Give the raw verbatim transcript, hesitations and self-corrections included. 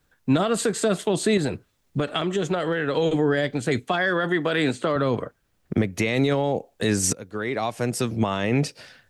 Not a successful season, but I'm just not ready to overreact and say fire everybody and start over. McDaniel is a great offensive mind.